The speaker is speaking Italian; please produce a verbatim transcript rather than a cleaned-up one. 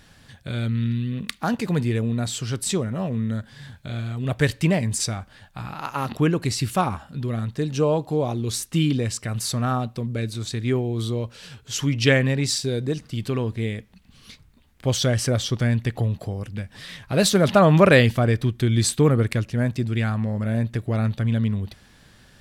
Um, anche come dire un'associazione, no? Un, uh, una pertinenza a, a quello che si fa durante il gioco, allo stile scanzonato, mezzo serioso, sui generis del titolo, che possa essere assolutamente concorde. Adesso in realtà non vorrei fare tutto il listone perché altrimenti duriamo veramente quarantamila minuti.